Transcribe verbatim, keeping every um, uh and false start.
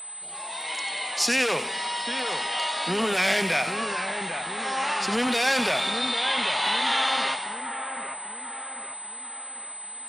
Sio? Mimi naenda. Si mimi naenda.